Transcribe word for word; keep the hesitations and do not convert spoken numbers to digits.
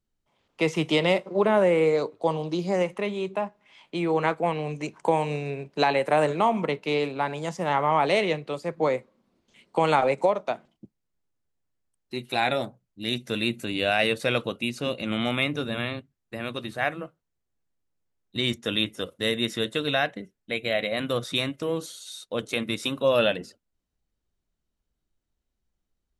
Que si tiene una de con un dije de estrellita y una con, un, con la letra del nombre, que la niña se llama Valeria, entonces pues con la B corta. Sí, claro. Listo, listo. Ya yo se lo cotizo en un momento. Déjeme, déjeme cotizarlo. Listo, listo. De dieciocho quilates le quedaría en doscientos ochenta y cinco dólares.